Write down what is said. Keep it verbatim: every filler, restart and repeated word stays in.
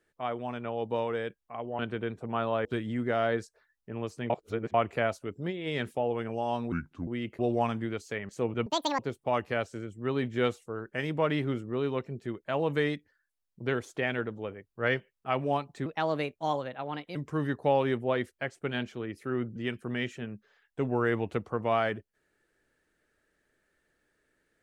I want to know about it. I wanted it into my life that you guys, in listening to the podcast with me and following along week to week, will want to do the same. So the thing about this podcast is it's really just for anybody who's really looking to elevate their standard of living, right? I want to elevate all of it. I want to improve your quality of life exponentially through the information that we're able to provide